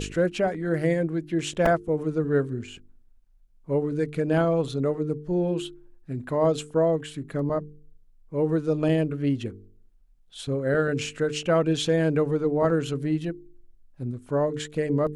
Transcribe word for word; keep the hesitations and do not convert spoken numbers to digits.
Stretch out your hand with your staff over the rivers, over the canals and over the pools, and cause frogs to come up over the land of Egypt. So Aaron stretched out his hand over the waters of Egypt, and the frogs came up